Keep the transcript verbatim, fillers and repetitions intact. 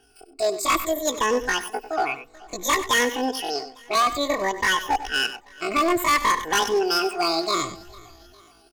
The objective he had done twice before. He jumped down from the tree, ran through the wood by a footpath, and hung himself up right in the man's way again.